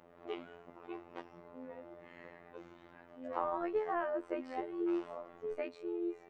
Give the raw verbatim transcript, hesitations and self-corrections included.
Oh yeah, say cheese. Say cheese.